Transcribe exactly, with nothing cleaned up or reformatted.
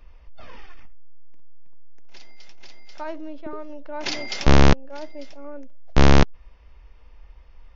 Greif mich an, greif mich an, greif mich an.